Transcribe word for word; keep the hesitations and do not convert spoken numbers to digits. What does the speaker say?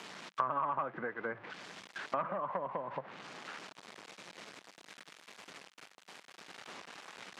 아 그래 그래.